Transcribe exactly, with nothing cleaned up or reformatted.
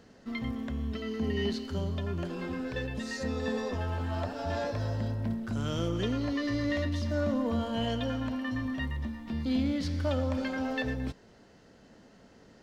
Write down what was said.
is calling Calypso Island. Calypso Island is calling.